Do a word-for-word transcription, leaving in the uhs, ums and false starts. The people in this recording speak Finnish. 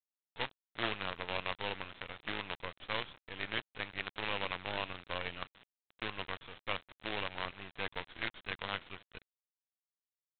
kuunneltavana kolmannen erän Junnu-katsaus, eli nyttenkin tulevana maanantaina Junnu-katsaus päästä kuulemaan niin T kahdeksankymmentäyksi T kahdeksantoista